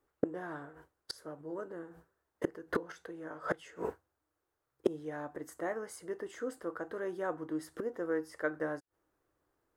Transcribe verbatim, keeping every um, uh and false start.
Да, свобода — это то, что я хочу. И я представила себе то чувство, которое я буду испытывать, когда